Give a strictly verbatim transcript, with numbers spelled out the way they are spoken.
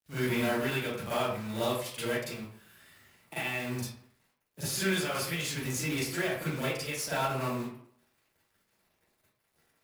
movie, and I really got the bug and loved directing. And as soon as I was finished with Insidious three, I couldn't wait to get started on